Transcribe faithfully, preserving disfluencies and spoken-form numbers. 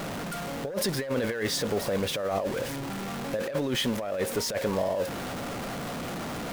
Well, let's examine a very simple claim to start out with, that evolution violates the second law of